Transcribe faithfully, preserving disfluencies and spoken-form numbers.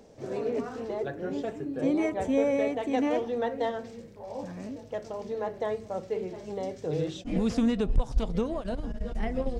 La clochette, c'était... quatre heures du matin. quatre heures du matin, ils passaient les finettes. Vous vous souvenez de porteurs d'eau, alors? Alors,